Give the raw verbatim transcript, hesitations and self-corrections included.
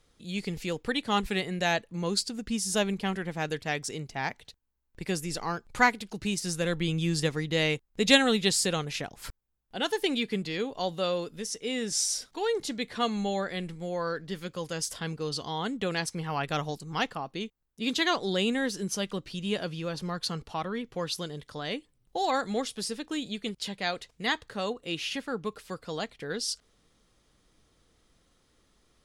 you can feel pretty confident in that most of the pieces I've encountered have had their tags intact, because these aren't practical pieces that are being used every day. They generally just sit on a shelf. Another thing you can do, although this is going to become more and more difficult as time goes on, don't ask me how I got a hold of my copy, you can check out Lehner's Encyclopedia of U S Marks on Pottery, Porcelain, and Clay. Or, more specifically, you can check out NAPCO, a Schiffer book for collectors.